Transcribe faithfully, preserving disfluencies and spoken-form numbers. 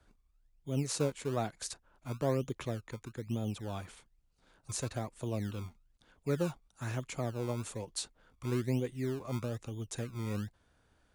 When the search relaxed, I borrowed the cloak of the good man's wife, and set out for London, whither I have travelled on foot, believing that you and Bertha would take me in,